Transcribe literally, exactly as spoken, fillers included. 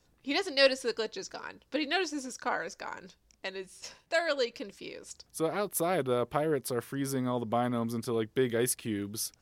He doesn't notice the glitch is gone, but he notices his car is gone and is thoroughly confused. So outside, uh, pirates are freezing all the binomes into like big ice cubes.